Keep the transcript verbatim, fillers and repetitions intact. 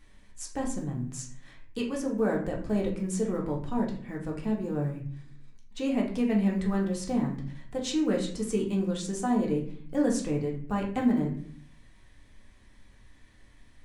Specimens. It was a word that played a considerable part in her vocabulary. She had given him to understand that she wished to see English society illustrated by eminent